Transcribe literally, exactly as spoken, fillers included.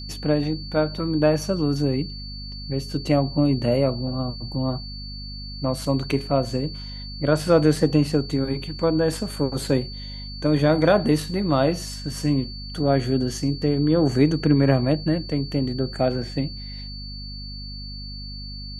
isso pra gente, pra tu me dar essa luz aí. Ver se tu tem alguma ideia, alguma, alguma noção do que fazer. Graças a Deus você tem seu tio aí que pode dar essa força aí. Então já agradeço demais, assim, tua ajuda, assim, ter me ouvido primeiramente, né? Ter entendido o caso assim.